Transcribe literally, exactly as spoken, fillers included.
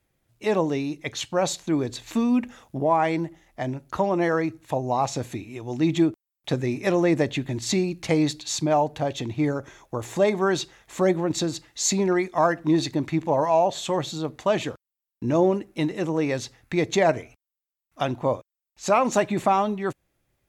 Italy expressed through its food, wine, and culinary philosophy. It will lead you to the Italy that you can see, taste, smell, touch, and hear, where flavors, fragrances, scenery, art, music, and people are all sources of pleasure, known in Italy as piacere, unquote. Sounds like you found your